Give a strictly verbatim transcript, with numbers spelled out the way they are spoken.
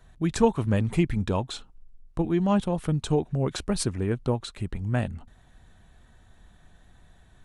We talk of men keeping dogs, but we might often talk more expressively of dogs keeping men.